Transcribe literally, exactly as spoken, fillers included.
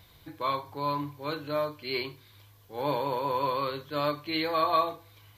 Pakom Hozaki Hozaki